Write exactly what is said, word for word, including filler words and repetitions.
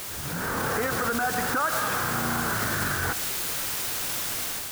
Here for the magic touch.